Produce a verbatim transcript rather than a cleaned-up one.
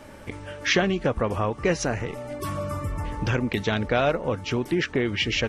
शनि का प्रभाव कैसा है? धर्म के जानकार और ज्योतिष के विशेषज्ञ